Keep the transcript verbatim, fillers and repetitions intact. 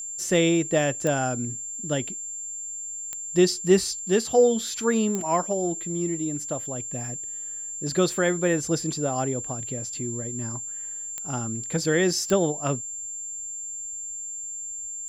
say that um, like this this this whole stream, our whole community and stuff like that. This goes for everybody that's listening to the audio podcast too right now, because um, there is still a